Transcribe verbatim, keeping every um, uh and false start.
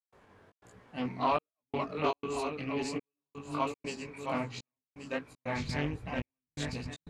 I'm all about invisible cosmetic functions that function and justice.